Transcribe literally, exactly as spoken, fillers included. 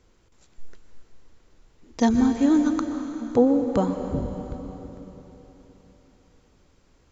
домовенок буба.